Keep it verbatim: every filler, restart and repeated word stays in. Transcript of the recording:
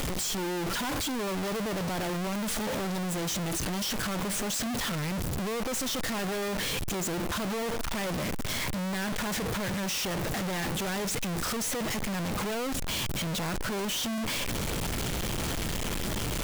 to talk to you a little bit about a wonderful organization that's been in Chicago for some time. Real Business Chicago is a public-private nonprofit partnership that drives inclusive economic growth and job creation.